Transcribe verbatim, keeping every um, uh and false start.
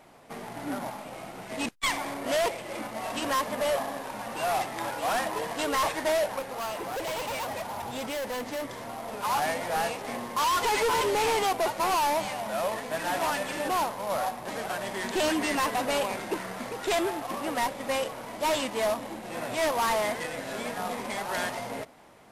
Nick, do you masturbate? Yeah. What? Do you masturbate? With what? You do, don't you? I, I, oh, because you admitted it before. No, then I didn't admit it no. before. Kim, do you masturbate? Kim, do you masturbate? Yeah, you do. You're a liar.